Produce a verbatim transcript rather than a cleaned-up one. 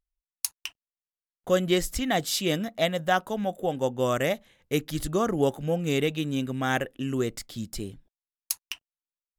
Conjestina Chieng en dhako mokwongo gore e kit goruok mong'ere gi nying mar lwet kite.